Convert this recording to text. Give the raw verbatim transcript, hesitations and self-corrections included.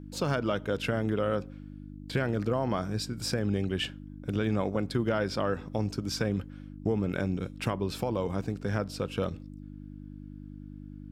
Also had like a triangular triangle drama. Is it the same in English? You know, when two guys are onto the same woman and uh, troubles follow. I think they had such a